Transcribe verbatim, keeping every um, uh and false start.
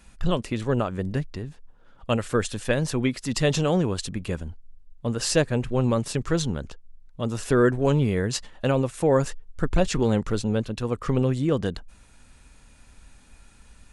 Penalties were not vindictive. On a first offense, a week's detention only was to be given. On the second, one month's imprisonment. On the third, one year's, and on the fourth, perpetual imprisonment until the criminal yielded.